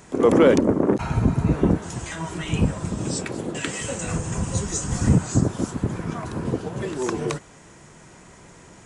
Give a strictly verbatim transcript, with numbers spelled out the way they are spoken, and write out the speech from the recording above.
Dobrze.